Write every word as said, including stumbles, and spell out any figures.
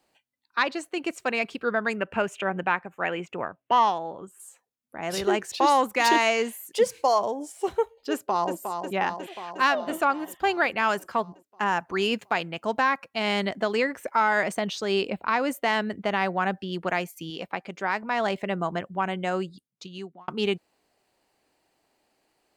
I just think it's funny, I keep remembering the poster on the back of Riley's door. Balls. Riley likes just, balls, guys. Just, just balls. Just balls. Just balls. Yeah. Balls, balls, um, balls, the song that's playing right now is called uh, Breathe by Nickelback. And the lyrics are essentially, if I was them, then I want to be what I see. If I could drag my life in a moment, want to know, do you want me to